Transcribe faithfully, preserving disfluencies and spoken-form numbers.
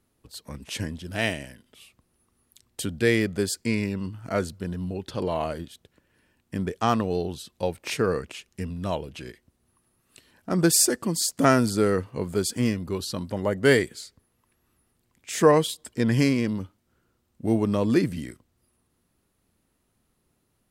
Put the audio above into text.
God's unchanging hands. Today, this hymn has been immortalized in the annals of church hymnology. And the second stanza of this hymn goes something like this. Trust in him, we will not leave you.